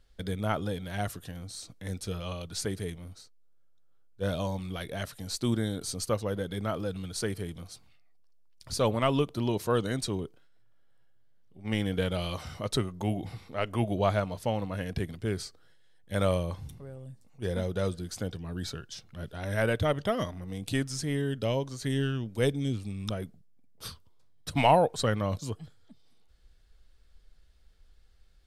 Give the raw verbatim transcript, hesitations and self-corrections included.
and they're not letting Africans into uh, the safe havens. That um like African students and stuff like that, they're not letting them in the safe havens. So when I looked a little further into it, meaning that uh I took a Google, I Googled while I had my phone in my hand taking a piss, and uh really yeah that that was the extent of my research. I, I had that type of time. I mean, kids is here, dogs is here, wedding is like tomorrow. So no. So,